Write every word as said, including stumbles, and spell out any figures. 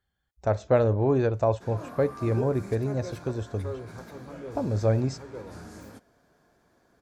Estar super da boa e tratá-los com respeito e amor e carinho, essas coisas todas. Pá, mas ao início